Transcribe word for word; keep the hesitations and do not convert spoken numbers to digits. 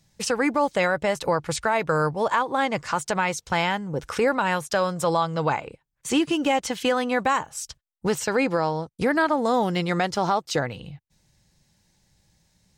Your Cerebral therapist or prescriber will outline a customized plan with clear milestones along the way, so you can get to feeling your best. With Cerebral, you're not alone in your mental health journey.